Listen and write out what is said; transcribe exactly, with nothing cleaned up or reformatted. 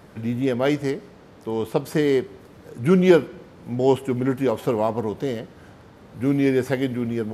D G M आई थे, तो सबसे जूनियर मोस्ट जो मिलिट्री अफसर वहाँ पर होते हैं, जूनियर या सेकंड जूनियर